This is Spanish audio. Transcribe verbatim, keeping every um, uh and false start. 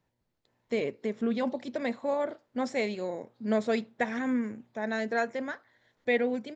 te, te fluya un poquito mejor. No sé, digo, no soy tan, tan adentrada al tema, pero últimamente